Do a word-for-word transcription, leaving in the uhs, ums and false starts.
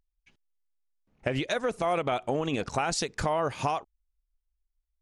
Have you ever thought about owning a classic car, hot